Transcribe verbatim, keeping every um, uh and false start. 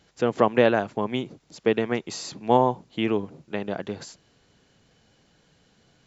So from there lah, for me Spiderman is more hero than the others.